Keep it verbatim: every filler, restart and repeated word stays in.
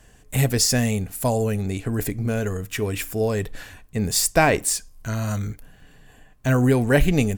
ever seen following the horrific murder of George Floyd in the States, um, and a real reckoning